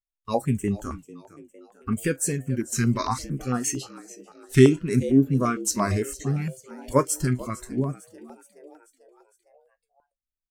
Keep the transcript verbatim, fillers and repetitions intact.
auch im Winter. Am vierzehnten Dezember achtunddreißig fehlten in Buchenwald zwei Häftlinge, trotz Temperatur